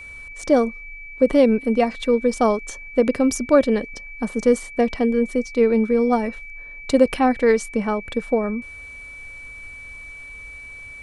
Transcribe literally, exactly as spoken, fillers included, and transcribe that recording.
Still, with him and the actual result, they become subordinate, as it is their tendency to do in real life, to the characters they help to form.